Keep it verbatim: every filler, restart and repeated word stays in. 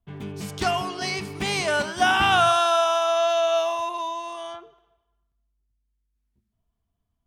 Just go leave me alone.